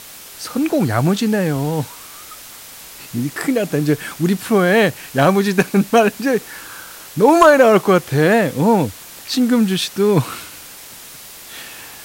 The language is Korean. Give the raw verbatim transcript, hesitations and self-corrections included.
선곡 야무지네요. 이 큰일 났다. 이제 우리 프로에 야무지다는 말 이제 너무 많이 나올 것 같아. 어, 신금주 씨도